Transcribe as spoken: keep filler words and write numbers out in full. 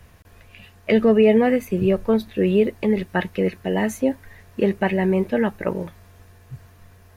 El gobierno decidió construir en el parque del palacio y el parlamento lo aprobó.